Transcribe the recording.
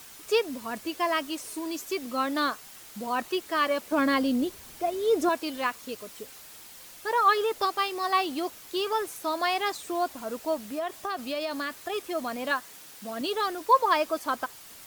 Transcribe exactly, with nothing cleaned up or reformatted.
उचित भर्तीका लागि सुनिश्चित गर्न भर्ती कार्यप्रणाली निकै जटिल राखिएको थियो। तर अहिले तपाईँ मलाई यो केवल समय र स्रोतहरूको व्यर्थ व्यय मात्रै थियो भनेर भनिरहनु पो भएको छ त।